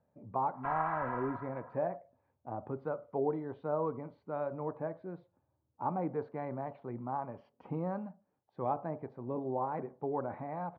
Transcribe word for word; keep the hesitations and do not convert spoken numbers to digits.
Bachmeier and Louisiana Tech uh, puts up forty or so against uh, North Texas. I made this game actually minus ten, so I think it's a little light at four and a half.